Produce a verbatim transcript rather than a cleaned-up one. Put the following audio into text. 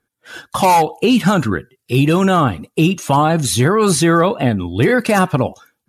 Call eight hundred, eight oh nine, eight five zero zero and Lear Capital